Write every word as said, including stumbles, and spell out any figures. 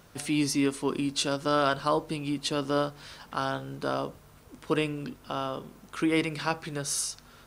easier for each other and helping each other and uh, putting, uh, creating happiness